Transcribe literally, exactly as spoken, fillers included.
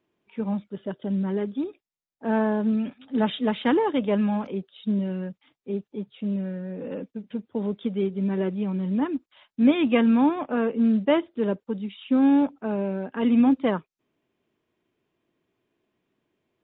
l'occurrence de certaines maladies. Euh, la, la chaleur également est une, est, est une, peut, peut provoquer des, des maladies en elle-même, mais également euh, une baisse de la production euh, alimentaire.